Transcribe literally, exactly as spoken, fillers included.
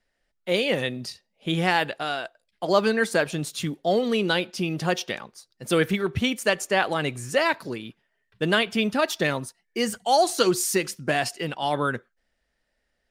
And he had uh, eleven interceptions to only nineteen touchdowns. And so if he repeats that stat line exactly, the nineteen touchdowns is also sixth best in Auburn